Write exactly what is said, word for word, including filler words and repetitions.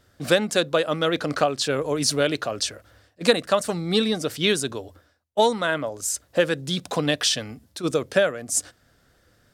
invented by American culture or Israeli culture. Again, it comes from millions of years ago. All mammals have a deep connection to their parents.